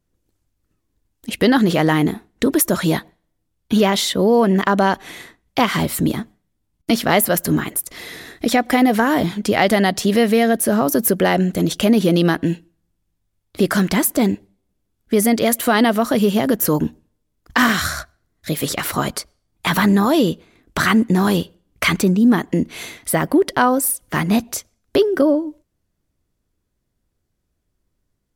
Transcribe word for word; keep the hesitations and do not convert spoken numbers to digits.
»Ich bin doch nicht alleine. Du bist doch hier.« »Ja schon, aber er half mir.« »Ich weiß, was du meinst. Ich habe keine Wahl. Die Alternative wäre, zu Hause zu bleiben, denn ich kenne hier niemanden.« »Wie kommt das denn?« »Wir sind erst vor einer Woche hierher gezogen.« »Ach«, rief ich erfreut. Er war neu, brandneu, kannte niemanden, sah gut aus, war nett. Bingo!